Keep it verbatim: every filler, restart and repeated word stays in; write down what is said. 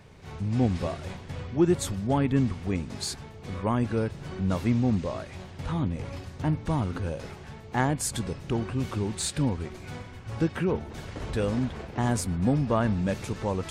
Mumbai, with its widened wings, Raigad, Navi Mumbai, Thane and Palghar adds to the total growth story. The growth termed as Mumbai Metropolitan